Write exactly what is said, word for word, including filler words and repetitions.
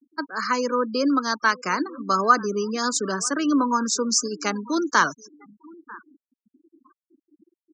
Hairudin mengatakan bahwa dirinya sudah sering mengonsumsi ikan buntal.